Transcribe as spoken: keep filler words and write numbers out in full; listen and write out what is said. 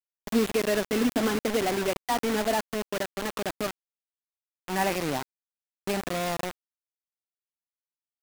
mis guerreros de luz, amantes de la libertad, un abrazo de corazón a corazón. Una alegría. Siempre